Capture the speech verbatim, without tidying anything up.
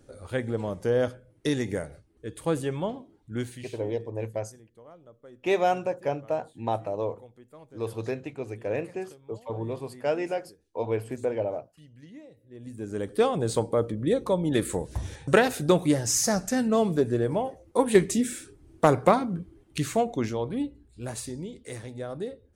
réglementaire et légale. Et troisièmement, le fichier électoral n'a pas été... ¿Qué banda canta Matador? ¿Los Auténticos Decadentes, los Fabulosos Cadillacs o Bersuit Vergarabat? Les listes des électeurs ne sont pas publiées comme il est faut. Bref, donc il y a un certain nombre d'éléments objectifs, palpables, qui font qu'aujourd'hui, la C E N I est regardée